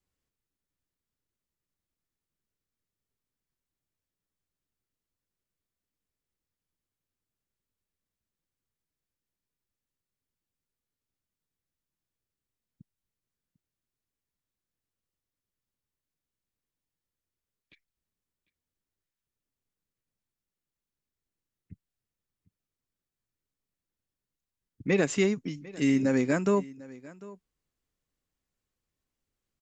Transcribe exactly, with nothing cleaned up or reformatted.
Mira, sí, ahí, y- y navegando